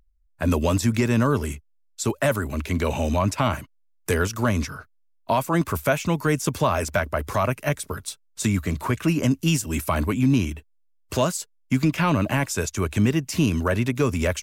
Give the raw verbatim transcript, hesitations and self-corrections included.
And the ones who get in early so everyone can go home on time. There's Grainger, offering professional-grade supplies backed by product experts so you can quickly and easily find what you need. Plus, you can count on access to a committed team ready to go the extra